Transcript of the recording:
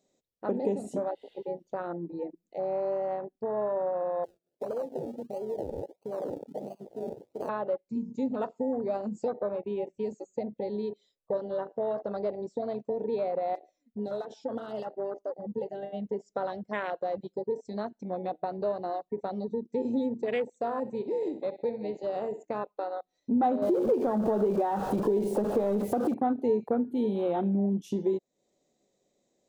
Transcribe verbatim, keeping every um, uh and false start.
A me Perché son sì. trovati bene entrambi. È un po' strada e tenti la fuga, non so come dirti. Io sto sempre lì con la porta, magari mi suona il corriere, non lascio mai la porta completamente spalancata e dico questi un attimo mi abbandonano, qui fanno tutti gli interessati e poi invece scappano. Ma è Eh, tipica un po' dei gatti questa, che infatti quanti, quanti annunci vedi